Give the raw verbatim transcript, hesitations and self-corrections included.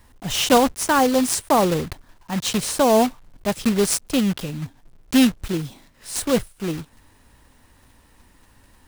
A short silence followed, and she saw that he was thinking deeply, swiftly.